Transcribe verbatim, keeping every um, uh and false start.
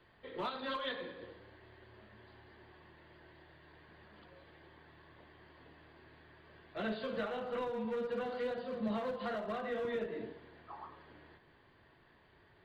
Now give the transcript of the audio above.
وهذه رؤيتي. أنا شفت على أسرة ومرتبات قياس، شوف مهارات حرب، وهذه هويتي.